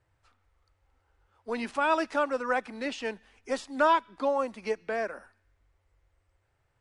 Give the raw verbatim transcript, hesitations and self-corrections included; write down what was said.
When you finally come to the recognition, it's not going to get better.